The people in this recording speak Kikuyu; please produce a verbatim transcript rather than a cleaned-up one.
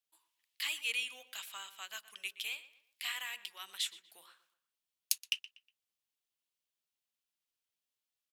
kaigĩrĩirwo kababa gakunĩke ka rangi wa macungwa.